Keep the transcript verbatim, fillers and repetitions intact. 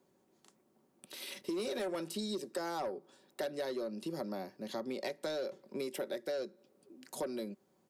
ทีนี้ในวันที่ยี่สิบเก้ากันยายนที่ผ่านมานะครับมีแอคเตอร์มี threat actor คนหนึ่ง